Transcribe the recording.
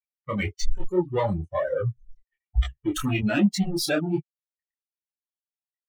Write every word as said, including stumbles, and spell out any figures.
from a typical Rome fire between nineteen seventy